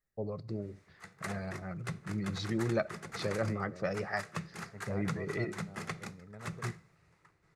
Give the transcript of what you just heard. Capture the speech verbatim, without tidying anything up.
هو برضه آآ مش بيقول لأ، شغّال معاك في أيوه، أي حاجة. أنت طيب عارف أ أصلًا إن إن أنا كنت